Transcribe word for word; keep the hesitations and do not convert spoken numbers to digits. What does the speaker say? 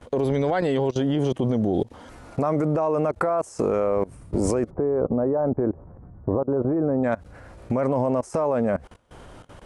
розмінування, його вже, їх вже тут не було. Нам віддали наказ е, зайти на Ямпіль задля звільнення мирного населення.